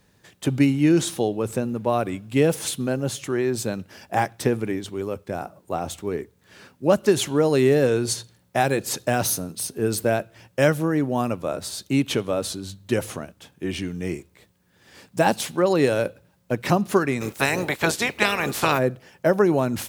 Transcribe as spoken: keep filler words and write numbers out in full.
to be useful within the body. Gifts, ministries, and activities we looked at last week. What this really is, at its essence, is that every one of us, each of us is different, is unique. That's really a, a comforting thing because deep down inside, everyone